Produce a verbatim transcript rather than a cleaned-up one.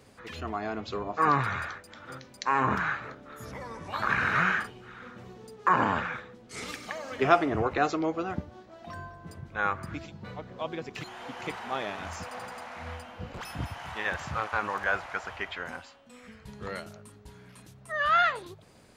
Make sure my items are off. Uh, uh, uh, you having an orgasm over there? No. All because I kick, you kicked my ass. Yes, I'm having an orgasm because I kicked your ass. Right.